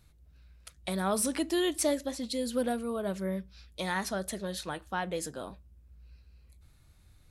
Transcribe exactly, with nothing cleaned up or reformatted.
And I was looking through the text messages, whatever, whatever, and I saw a text message from like five days ago.